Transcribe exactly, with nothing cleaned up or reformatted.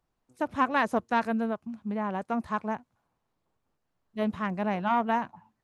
สักพักแหละสบตากันจนแบบไม่ได้แล้วต้องทักแล้วเดินผ่านกันหลายรอบแล้ว